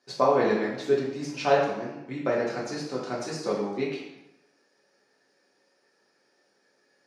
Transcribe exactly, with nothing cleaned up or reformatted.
Das Bauelement wird in diesen Schaltungen, wie bei der Transistor-Transistor-Logik,